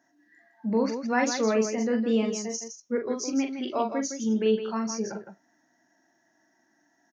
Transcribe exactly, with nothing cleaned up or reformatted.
Both viceroys and audiencias were ultimately overseen by a council of